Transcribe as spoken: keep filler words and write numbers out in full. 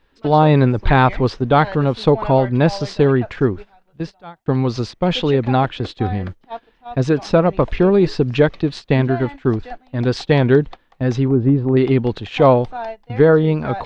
lion in the path was the doctrine of so-called necessary truth. This doctrine was especially obnoxious to him, as it set up a purely subjective standard of truth, and a standard, as he was easily able to show, varying according